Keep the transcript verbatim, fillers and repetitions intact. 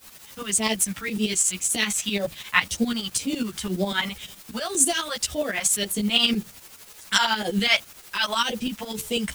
who has had some previous success here at twenty-two to one. Will Zalatoris, that's a name uh, that a lot of people think